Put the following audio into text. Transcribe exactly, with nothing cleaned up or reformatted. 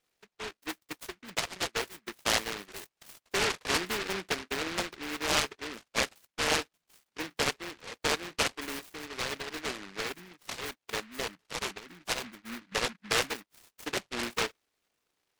it, it should be done in a very defining way. So only in containment areas, in hotspots, in certain foreign populations where there is a very high problem or a very high disease burden to the point of